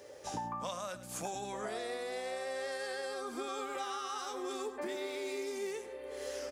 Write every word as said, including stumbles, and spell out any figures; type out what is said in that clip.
but forever I will be